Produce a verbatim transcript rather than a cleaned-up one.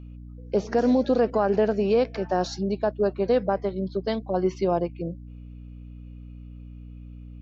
Ezker-muturreko alderdiek eta sindikatuek ere bat egin zuten koalizioarekin.